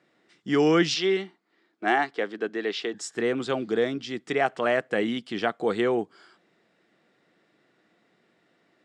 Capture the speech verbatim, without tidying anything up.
E hoje, né, que a vida dele é cheia de extremos, é um grande triatleta aí que já correu